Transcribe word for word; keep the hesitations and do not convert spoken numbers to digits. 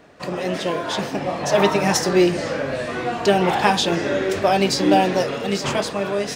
I'm in church, so everything has to be done with passion. But I need to learn that I need to trust my voice.